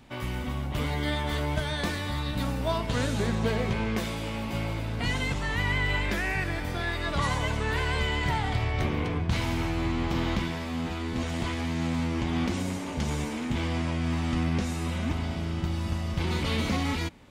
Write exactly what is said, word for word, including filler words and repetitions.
Anything you want, really, baby.